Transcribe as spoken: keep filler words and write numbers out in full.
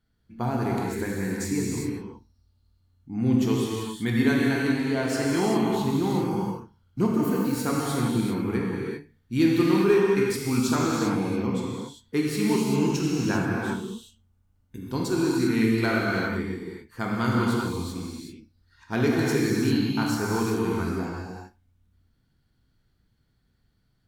Padre que está en el cielo. Muchos me dirán en aquel día: Señor, Señor, ¿no profetizamos en tu nombre? Y en tu nombre expulsamos demonios e hicimos muchos milagros. Entonces les diré claramente: jamás los conocí. Aléjense de mí, hacedores de maldad.